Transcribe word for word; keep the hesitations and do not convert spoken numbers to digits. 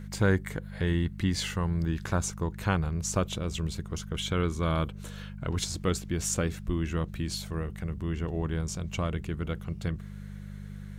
take a piece from the classical canon, such as Rimsky-Korsakov-Sherazade, uh, which is supposed to be a safe bourgeois piece for a kind of bourgeois audience, and try to give it a contemporary